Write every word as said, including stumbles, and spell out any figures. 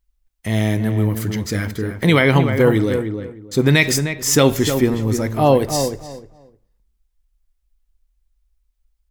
And then we went for drinks after. Anyway, I got home anyway, very, late. very late. So the next, so the next selfish, selfish feeling was like, oh, it's, oh, it's